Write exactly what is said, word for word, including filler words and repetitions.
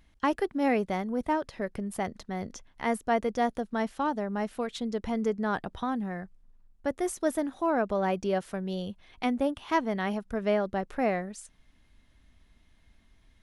I could marry then without her consentment, as by the death of my father my fortune depended not upon her. But this was an horrible idea for me, and thank heaven I have prevailed by prayers.